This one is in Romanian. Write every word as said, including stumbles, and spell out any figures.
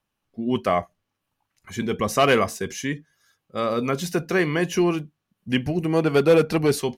cu Utah și în deplasare la Sepsi. În aceste trei meciuri, din punctul meu de vedere, trebuie să